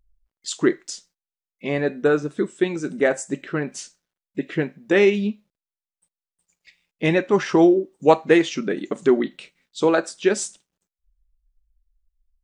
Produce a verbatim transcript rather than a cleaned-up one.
script, and it does a few things. It gets the current the current day, and it will show what day is today of the week. So let's just